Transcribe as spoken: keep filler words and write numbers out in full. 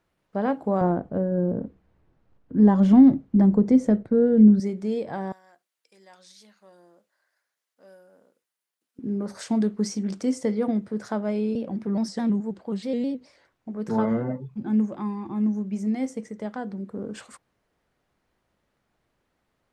Voilà quoi. Euh, l'argent, d'un côté, ça peut nous aider à élargir euh, euh, notre champ de possibilités, c'est-à-dire on peut travailler, on peut lancer un nouveau projet, on peut travailler Ouais, un nouveau, un, un nouveau business, et cetera. Donc, euh, je trouve